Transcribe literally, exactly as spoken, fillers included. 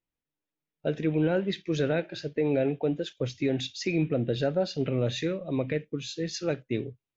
El tribunal disposarà que s'atenguen quantes qüestions siguin plantejades en relació amb aquest procés selectiu.